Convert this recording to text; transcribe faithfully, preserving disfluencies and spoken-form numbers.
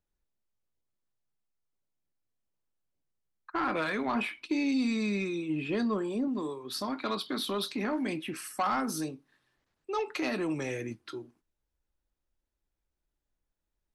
Cara, eu acho que genuíno são aquelas pessoas que realmente fazem, não querem o mérito.